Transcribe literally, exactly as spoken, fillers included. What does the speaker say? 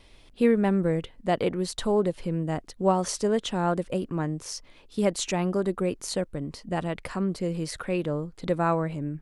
He remembered that it was told of him that, while still a child of eight months, he had strangled a great serpent that had come to his cradle to devour him.